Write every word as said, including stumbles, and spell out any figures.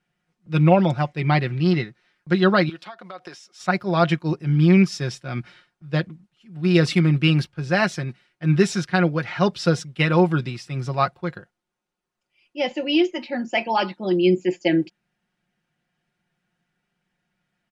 the normal help they might have needed. But you're right. You're talking about this psychological immune system that we as human beings possess. And, and this is kind of what helps us get over these things a lot quicker. Yeah. So we use the term psychological immune system